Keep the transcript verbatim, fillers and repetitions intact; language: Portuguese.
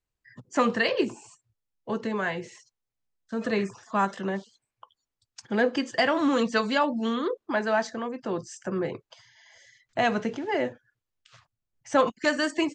São três? Ou tem mais? São três, quatro, né? Eu lembro que eram muitos. Eu vi algum, mas eu acho que eu não vi todos também. É, vou ter que ver. São, porque às vezes tem.